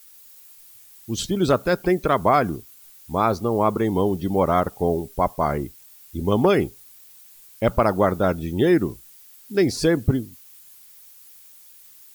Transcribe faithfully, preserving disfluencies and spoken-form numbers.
Os filhos até têm trabalho, mas não abrem mão de morar com papai e mamãe. É para guardar dinheiro? Nem sempre.